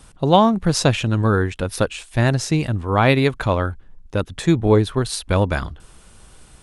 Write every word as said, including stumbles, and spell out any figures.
A long procession emerged of such fantasy and variety of color that the two boys were spellbound.